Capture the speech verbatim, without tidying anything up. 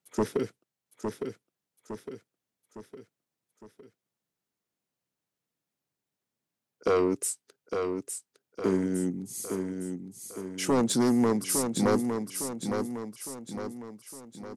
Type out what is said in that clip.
Evet, evet. Ee, şu an için en mantıklı, şu an için en mantıklı, şu an için en mantıklı, şu an için en mantıklı, şu an için en mantıklı.